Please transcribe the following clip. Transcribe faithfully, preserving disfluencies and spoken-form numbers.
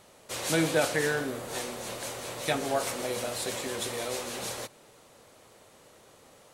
moved up here and, and come to work for me about six years ago. And